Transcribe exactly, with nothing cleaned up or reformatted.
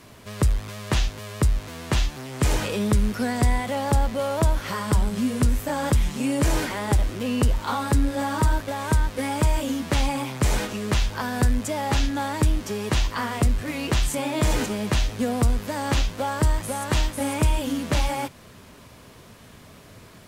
Incredible how you thought you had me on lock, baby. You undermined it, I pretended you're the boss, baby.